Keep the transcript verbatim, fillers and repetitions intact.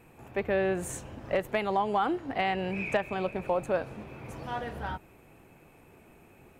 because it's been a long one and definitely looking forward to it. It's part of, um